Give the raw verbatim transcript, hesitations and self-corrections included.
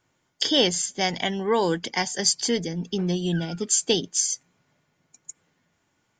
Kiss then enrolled as a student in the United States.